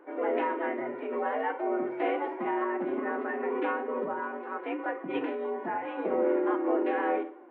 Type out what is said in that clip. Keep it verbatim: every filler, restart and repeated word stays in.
Malaman at tiwala, puro selos ka. Di naman nagbago ang aking pagtingin sa iyo. Ako na'y